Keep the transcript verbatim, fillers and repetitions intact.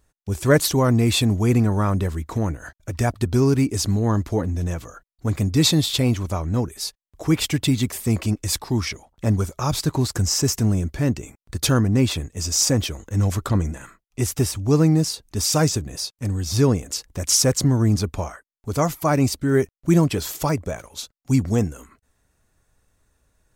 With threats to our nation waiting around every corner, adaptability is more important than ever. When conditions change without notice, quick strategic thinking is crucial. And with obstacles consistently impending, determination is essential in overcoming them. It's this willingness, decisiveness, and resilience that sets Marines apart. With our fighting spirit, we don't just fight battles, we win them.